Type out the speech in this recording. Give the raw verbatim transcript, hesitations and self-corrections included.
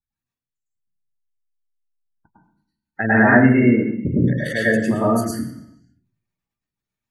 أنا عندي خالتي فرنسا.